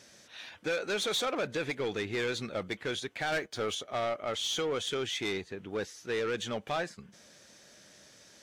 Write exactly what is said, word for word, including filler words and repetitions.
There, there's a sort of a difficulty here, isn't there? Because the characters are, are so associated with the original Python.